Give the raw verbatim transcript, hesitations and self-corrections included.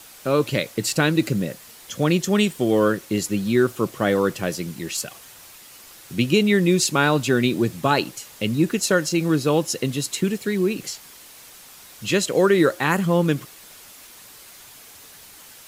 Okay, it's time to commit. twenty twenty-four is the year for prioritizing yourself. Begin your new smile journey with Byte, and you could start seeing results in just two to three weeks. Just order your at-home and